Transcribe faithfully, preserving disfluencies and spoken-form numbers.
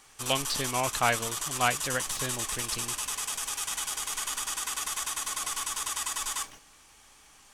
long-term archival, unlike direct thermal printing.